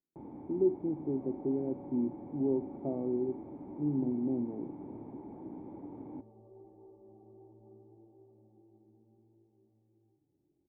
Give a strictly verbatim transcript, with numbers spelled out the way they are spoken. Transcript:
Looking for the creative work in my memory.